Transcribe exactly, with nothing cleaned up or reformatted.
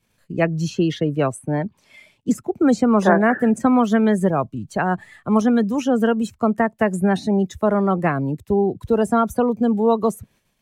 jak dzisiejszej wiosny. I skupmy się może tak. na tym, co możemy zrobić. A, a możemy dużo zrobić w kontaktach z naszymi czworonogami, które są absolutnym błogosławieństwem